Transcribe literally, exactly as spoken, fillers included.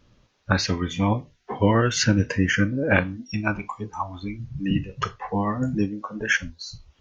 As a result, poor sanitation and inadequate housing lead to poor living conditions.